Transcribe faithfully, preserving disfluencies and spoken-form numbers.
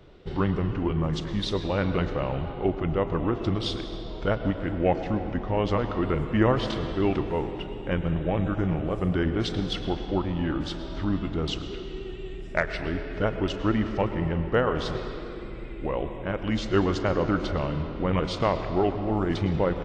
Bring them to a nice piece of land I found, opened up a rift in the sea that we could walk through because I could and be ours to build a boat, and then wandered an eleven-day distance for forty years through the desert. Actually, that was pretty fucking embarrassing. Well, at least there was that other time when I stopped World War Eighteen by